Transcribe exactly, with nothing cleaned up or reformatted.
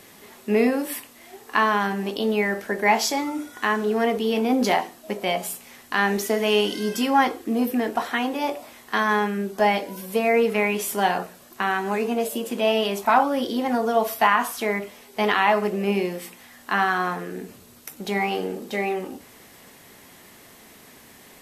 move um, in your progression. Um, you want to be a ninja with this. Um, so they, you do want movement behind it, um, but very, very slow. Um, what you're going to see today is probably even a little faster than I would move um, during during.